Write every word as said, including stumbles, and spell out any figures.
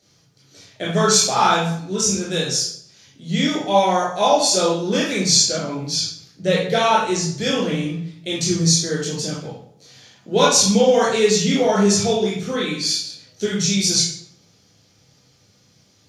And verse five, listen to this. You are also living stones that God is building into his spiritual temple. What's more is you are his holy priest through Jesus.